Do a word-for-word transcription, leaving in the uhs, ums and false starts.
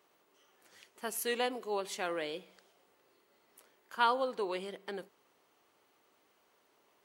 Tá súlaim ggóil se ré. Cábhail dóithir ina